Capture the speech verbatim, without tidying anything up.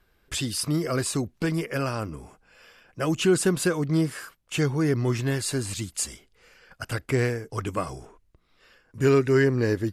Přísný, ale jsou plni elánu. Naučil jsem se od nich, čeho je možné se zříci. A také odvahu. Bylo dojemné vidět,